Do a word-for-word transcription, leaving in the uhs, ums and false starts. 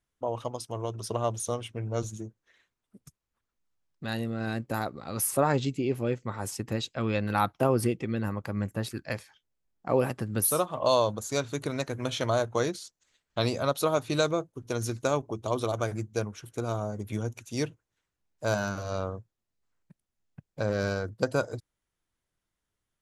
هو خمس مرات بصراحة، بس أنا مش من الناس دي. يعني ما انت بس الصراحه جي تي اي خمسة ما حسيتهاش قوي، يعني لعبتها وزهقت منها ما كملتهاش للاخر، اول حتت بس. بصراحة اه، بس هي الفكرة إنها كانت ماشية معايا كويس. يعني أنا بصراحة في لعبة كنت نزلتها وكنت عاوز ألعبها جدا وشفت لها ريفيوهات كتير. آه آه داتا